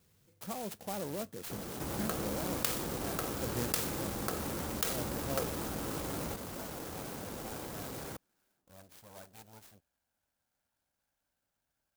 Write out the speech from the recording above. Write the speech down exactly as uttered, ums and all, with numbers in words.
it caused quite a ruckus. And so I did listen